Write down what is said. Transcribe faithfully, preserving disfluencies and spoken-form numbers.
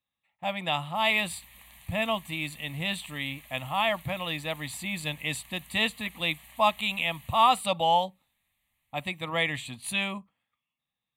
having the highest penalties in history and higher penalties every season is statistically fucking impossible. I think the Raiders should sue.